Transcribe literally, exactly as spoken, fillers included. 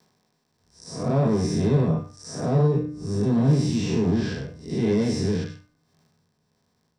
Скалы слева, скалы вздымались еще выше, теряясь выше.